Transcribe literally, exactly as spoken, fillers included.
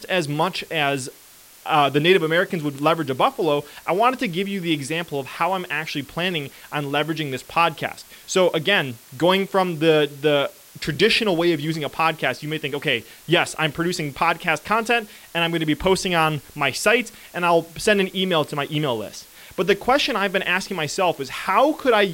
as much as uh, the Native Americans would leverage a buffalo, I wanted to give you the example of how I'm actually planning on leveraging this podcast. So again, going from the the traditional way of using a podcast, you may think, okay, yes, I'm producing podcast content and I'm going to be posting on my site and I'll send an email to my email list. But the question I've been asking myself is, how could I